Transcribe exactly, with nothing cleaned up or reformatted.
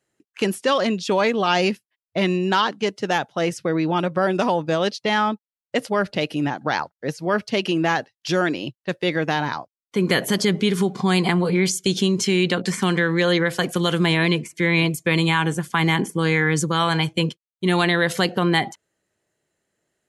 can still enjoy life and not get to that place where we want to burn the whole village down, it's worth taking that route. It's worth taking that journey to figure that out. I think that's such a beautiful point. And what you're speaking to, Doctor Saundra, really reflects a lot of my own experience burning out as a finance lawyer as well. And I think, you know, when I reflect on that